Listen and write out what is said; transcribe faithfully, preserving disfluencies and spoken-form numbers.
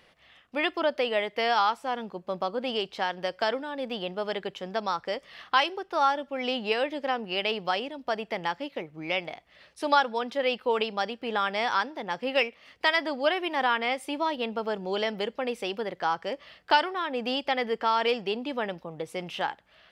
விழுப்புரத்தை அடுத்த ஆசாரங்குப்பம் பகுதியைச் சார்ந்த கருணாநிதி என்பவருக்கு சொந்தமாக ஐம்பத்து ஆறு புள்ளி ஏழு கிராம் எடை வைரம் பதித்த நகைகள் உள்ளன. சுமார் ஒன்றரை கோடி மதிப்பிலான அந்த நகைகள் தனது உறவினரான சிவா என்பவர் மூலம் விற்பனை செய்வதற்காக கருணாநிதி தனது காரில் திண்டிவனம் கொண்டு சென்றார்.